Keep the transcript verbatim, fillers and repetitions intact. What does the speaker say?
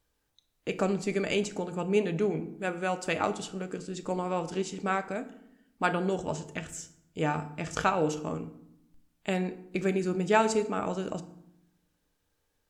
Ik kan natuurlijk in mijn eentje kon ik wat minder doen. We hebben wel twee auto's gelukkig, dus ik kon nog wel wat ritjes maken. Maar dan nog was het echt, ja, echt chaos gewoon. En ik weet niet hoe het met jou zit, maar altijd als